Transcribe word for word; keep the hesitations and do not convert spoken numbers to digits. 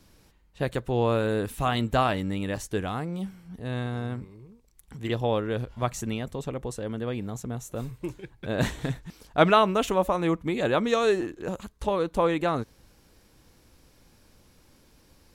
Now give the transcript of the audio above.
Käka på eh, fine dining restaurang. Eh, mm. Vi har vaccinerat oss, håller jag på att säga, men det var innan semestern. eh, ja, men annars så vad fan har jag gjort mer? Ja, men jag har tagit ganska